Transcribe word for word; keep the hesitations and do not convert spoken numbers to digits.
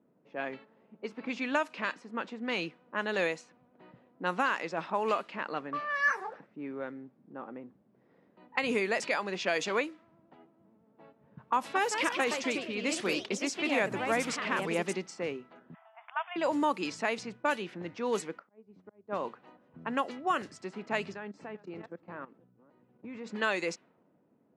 show is because you love cats as much as me, Anna Lewis. Now that is a whole lot of cat loving, if you um, know what I mean. Anywho, let's get on with the show, shall we? Our first cat-based treat for you this week is this video of the bravest cat we ever did see. This lovely little Moggy saves his buddy from the jaws of a crazy stray dog, and not once does he take his own safety into account. You just know this